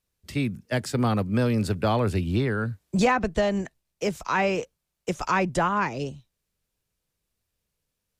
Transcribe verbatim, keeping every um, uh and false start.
X amount of millions of dollars a year. Yeah, but then if I if I die,